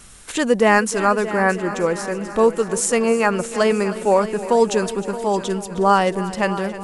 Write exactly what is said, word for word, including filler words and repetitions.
After the dance and other grand rejoicings, both of the singing and the flaming forth, effulgence with effulgence, blithe and tender,